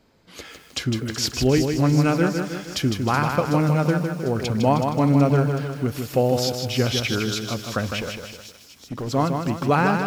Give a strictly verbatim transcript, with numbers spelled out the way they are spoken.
To exploit one another, to laugh at one another, or to mock one another with false gestures of friendship. He goes on, be glad